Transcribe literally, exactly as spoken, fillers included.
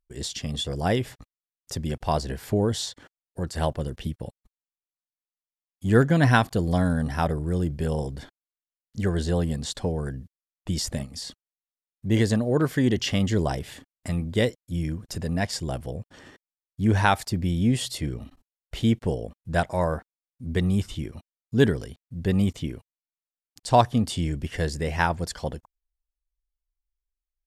is change their life, to be a positive force, or to help other people. You're going to have to learn how to really build your resilience toward these things. Because in order for you to change your life and get you to the next level, you have to be used to people that are beneath you, literally beneath you, talking to you because they have what's called a